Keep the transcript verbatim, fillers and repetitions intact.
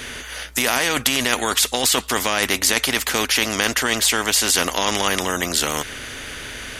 The I O D networks also provide executive coaching, mentoring services, and online learning zones.